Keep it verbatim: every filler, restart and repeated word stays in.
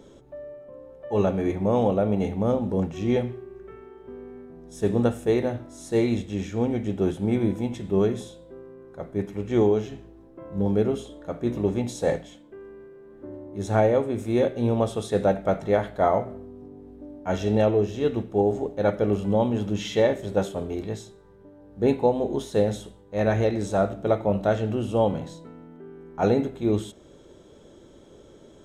Olá, meu irmão, olá, minha irmã, bom dia. Segunda-feira, seis de junho de dois mil e vinte e dois, capítulo de hoje, Números, capítulo vinte e sete. Israel vivia em uma sociedade patriarcal. A genealogia do povo era pelos nomes dos chefes das famílias, bem como o censo era realizado pela contagem dos homens, além do que os